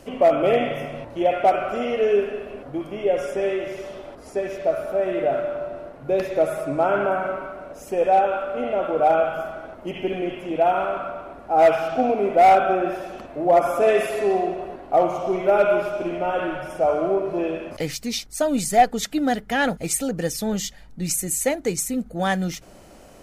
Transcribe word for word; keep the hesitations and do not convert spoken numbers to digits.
Principalmente que a partir do dia seis, sexta-feira desta semana, será inaugurado e permitirá às comunidades o acesso aos cuidados primários de saúde. Estes são os ecos que marcaram as celebrações dos sessenta e cinco anos